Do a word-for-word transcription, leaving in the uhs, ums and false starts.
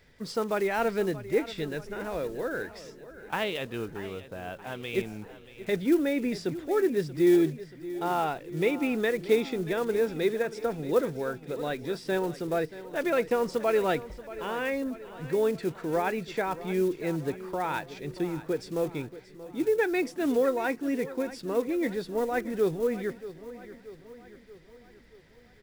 somebody out of an addiction. That's not how it works. I, I do agree with that. I mean, if, have you maybe supported this dude? Uh, maybe medication, gum, and this, maybe that stuff would have worked, but like just telling somebody, that'd be like telling somebody like, I'm going to karate chop you in the crotch until you quit smoking. You think that makes them more likely to quit smoking, or just more likely to avoid your